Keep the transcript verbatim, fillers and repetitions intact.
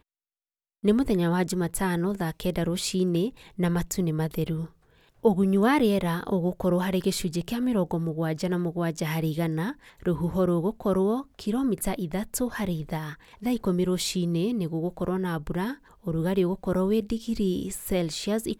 Nĩ mũthenya wa Jumatano thaa kenda rũcinĩ na matu nĩ matheru. Ũgunyu wa rĩera ũgũkorwo harĩ gĩcunjĩ kĩa mĩrongo mũgwanja na mũgwanja harĩ igana, rũhuho rũgũkorwo kilomita ithatũ harĩ ithaa. Thaa ikũmi rũcinĩ nĩ gũgũkorwo na mbura, ũrugarĩ ũgũkorwo wĩ digiri Celsius